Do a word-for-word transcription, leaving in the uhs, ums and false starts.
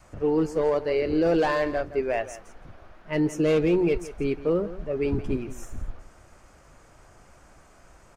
rules over the yellow land of the West, enslaving its people, the Winkies.